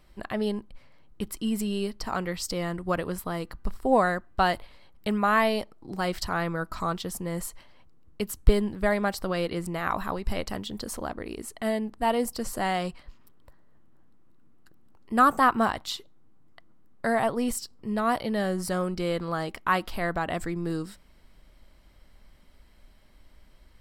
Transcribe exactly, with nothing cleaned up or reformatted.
I mean, it's easy to understand what it was like before, but in my lifetime or consciousness, it's been very much the way it is now, how we pay attention to celebrities. And that is to say, not that much, or at least not in a zoned in, like, I care about every move.